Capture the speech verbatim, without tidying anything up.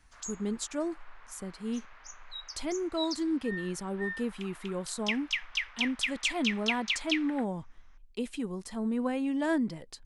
"Good minstrel," said he, "ten golden guineas I will give you for your song, and to the ten will add ten more, if you will tell me where you learned it."